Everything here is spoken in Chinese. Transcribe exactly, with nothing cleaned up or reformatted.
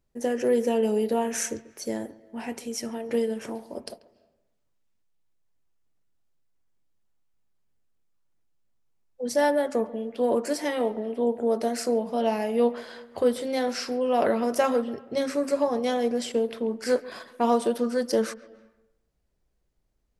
在这里再留一段时间，我还挺喜欢这里的生活的。我现在在找工作，我之前有工作过，但是我后来又回去念书了，然后再回去念书之后，我念了一个学徒制，然后学徒制结束。